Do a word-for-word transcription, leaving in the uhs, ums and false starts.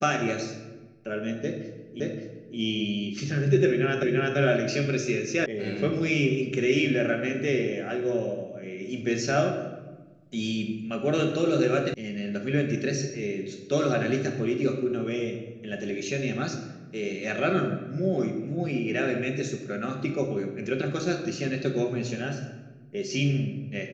varias realmente, y finalmente terminaron, terminaron a la elección presidencial. Eh, fue muy increíble realmente, algo eh, impensado, y me acuerdo de todos los debates en el dos mil veintitrés, eh, todos los analistas políticos que uno ve en la televisión y demás, eh, erraron muy, muy gravemente sus pronósticos, porque entre otras cosas decían esto que vos mencionás, eh, sin... Eh,